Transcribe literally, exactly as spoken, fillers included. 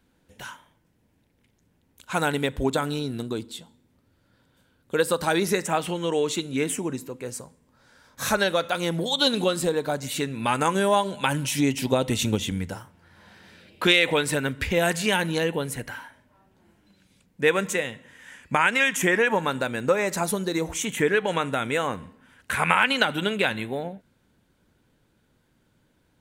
하나님의 보장이 있는 거 있죠. 그래서 다윗의 자손으로 오신 예수 그리스도께서 하늘과 땅의 모든 권세를 가지신 만왕의 왕 만주의 주가 되신 것입니다. 그의 권세는 패하지 아니할 권세다. 네 번째, 만일 죄를 범한다면, 너의 자손들이 혹시 죄를 범한다면 가만히 놔두는 게 아니고